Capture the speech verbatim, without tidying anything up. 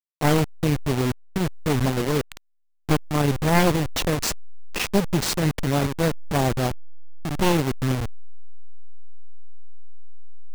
I think it will improve my weight, but my body chest should be something like that, Father. Go with me.